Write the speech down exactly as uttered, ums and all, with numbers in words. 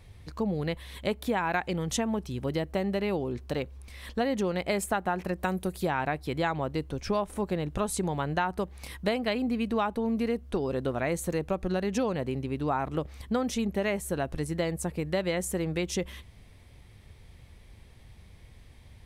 Il comune è chiara e non c'è motivo di attendere oltre. La Regione è stata altrettanto chiara. Chiediamo, ha detto Ciuoffo, che nel prossimo mandato venga individuato un direttore. Dovrà essere proprio la Regione ad individuarlo. Non ci interessa la presidenza, che deve essere invece